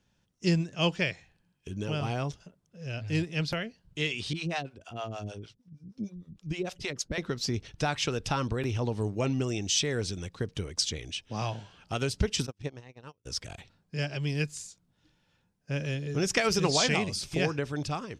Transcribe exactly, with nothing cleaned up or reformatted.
In okay, isn't that well, wild? Yeah, in, I'm sorry. It, he had uh, the F T X bankruptcy. Docs show that Tom Brady held over one million shares in the crypto exchange. Wow. Uh, there's pictures of him hanging out with this guy. Yeah, I mean it's. Uh, it, when this guy was in the White shady. House four yeah. different times.